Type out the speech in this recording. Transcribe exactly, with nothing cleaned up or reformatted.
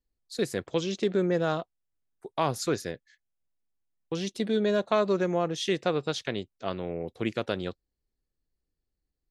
そうですね。ポジティブめな、あ、そうですね。ポジティブめなカードでもあるし、ただ確かに、あの、取り方によって、